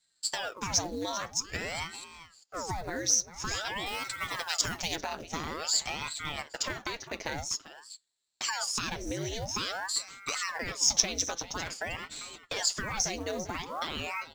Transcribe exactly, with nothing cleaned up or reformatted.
So there's a lot of rumors talking about views. The topic because has said a million things that are strange about the platform. As far as I know right now,